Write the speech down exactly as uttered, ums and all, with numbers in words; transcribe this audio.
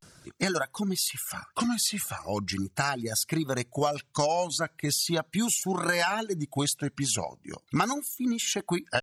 E allora come si fa? Come si fa oggi in Italia a scrivere qualcosa che sia più surreale di questo episodio? Ma non finisce qui. Eh,